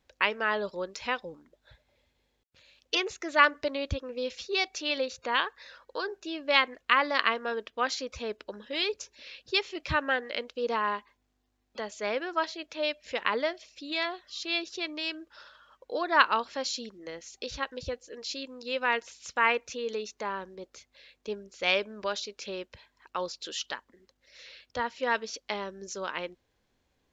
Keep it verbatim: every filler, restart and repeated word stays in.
einmal rundherum. Insgesamt benötigen wir vier Teelichter und die werden alle einmal mit Washi-Tape umhüllt. Hierfür kann man entweder dasselbe Washi-Tape für alle vier Schälchen nehmen oder auch verschiedenes. Ich habe mich jetzt entschieden, jeweils zwei Teelichter mit demselben Washi-Tape auszustatten. Dafür habe ich ähm, so ein